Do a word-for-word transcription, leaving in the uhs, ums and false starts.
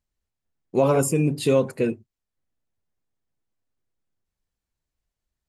واخدة سنة شياط كده.